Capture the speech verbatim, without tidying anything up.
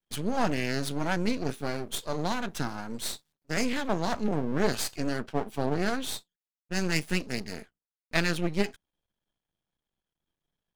One is, when I meet with folks, a lot of times they have a lot more risk in their portfolios than they think they do. And as we get